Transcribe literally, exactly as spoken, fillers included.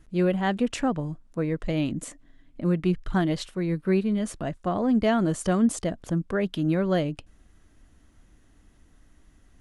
You would have your trouble for your pains, and would be punished for your greediness by falling down the stone steps and breaking your leg.